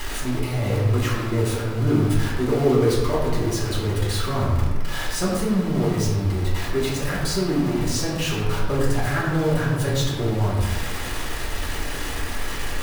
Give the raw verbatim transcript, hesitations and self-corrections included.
the air in which we live and move, with all of its properties as we've described. Something more is needed, which is absolutely essential both to animal and vegetable life.